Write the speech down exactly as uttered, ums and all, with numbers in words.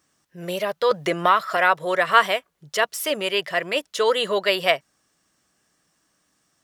मेरा तो दिमाग खराब हो रहा है जब से मेरे घर में चोरी हो गई है।